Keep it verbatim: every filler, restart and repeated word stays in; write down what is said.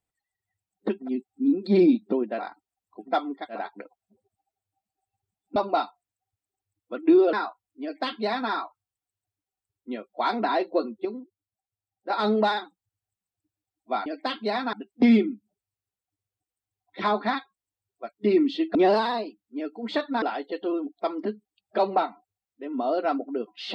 Tức như những gì tôi đã làm cũng tâm các đã đạt được. Công bằng. Và đưa nào, nhờ tác giả nào, nhờ quảng đại quần chúng đã ân ban, và nhờ tác giả nào để tìm khao khát và tìm sự nhờ ai, nhờ cuốn sách nào lại cho tôi một tâm thức công bằng để mở ra một đường